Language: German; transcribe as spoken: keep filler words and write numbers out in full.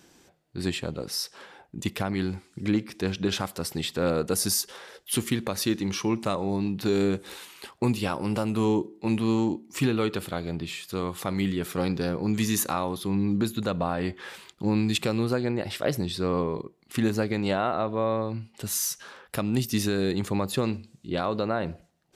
sicher, dass die Kamil Glick, der, der schafft das nicht. Das ist zu viel passiert im Schulter und und ja, und dann du und du viele Leute fragen dich, so Familie, Freunde, und wie sieht's aus und bist du dabei? Und ich kann nur sagen, ja, ich weiß nicht, so viele sagen ja, aber das kam nicht diese Information, ja oder nein.